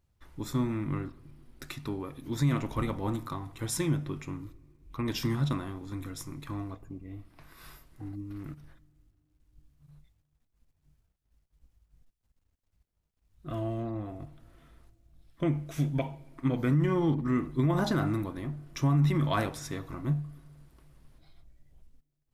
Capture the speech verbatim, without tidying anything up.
우승을 특히 또 우승이랑 좀 거리가 머니까 결승이면 또 좀 그런 게 중요하잖아요. 우승 결승 경험 같은 게. 음, 어, 그럼 구, 막, 뭐 맨유를 응원하진 않는 거네요? 좋아하는 팀이 아예 없으세요, 그러면?